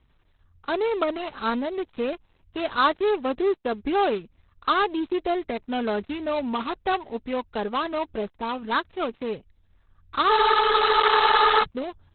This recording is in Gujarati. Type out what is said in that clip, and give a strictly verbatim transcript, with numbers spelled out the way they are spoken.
અને મને આનંદ છે કે આજે વધુ સભ્યોએ આ ડિજિટલ ટેકનોલોજીનો મહત્તમ ઉપયોગ કરવાનો પ્રસ્તાવ રાખ્યો છે. આ